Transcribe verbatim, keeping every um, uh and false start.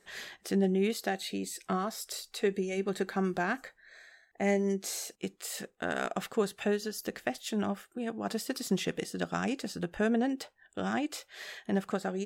It's in the news that she's asked to be able to come back. And it, uh, of course, poses the question of, you know, what is citizenship? Is it a right? Is it a permanent right? And of course, Aretha